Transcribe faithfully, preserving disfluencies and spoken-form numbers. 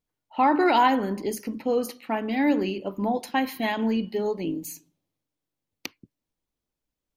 Harbour Island is composed primarily of multi-family buildings.